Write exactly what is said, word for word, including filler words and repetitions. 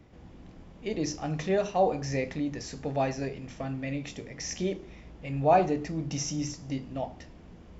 It is unclear how exactly the supervisor in front managed to escape and why the two deceased did not